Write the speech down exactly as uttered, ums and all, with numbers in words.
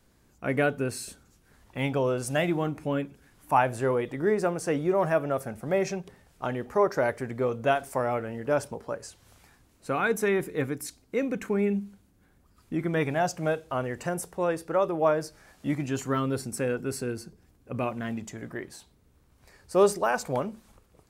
I got this angle is ninety-one point five zero eight degrees. I'm going to say you don't have enough information on your protractor to go that far out on your decimal place. So I'd say if, if it's in between, you can make an estimate on your tenths place, but otherwise you can just round this and say that this is about ninety-two degrees. So this last one